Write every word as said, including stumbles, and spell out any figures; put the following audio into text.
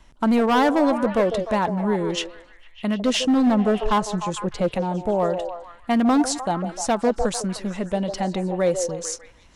On the arrival of the boat at Baton Rouge, an additional number of passengers were taken on board, and amongst them several persons who had been attending the races.